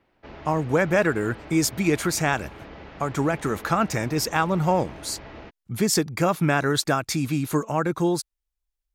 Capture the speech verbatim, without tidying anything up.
Our web editor is Beatrice Haddon. Our director of content is Alan Holmes. Visit gov matters dot t v for articles,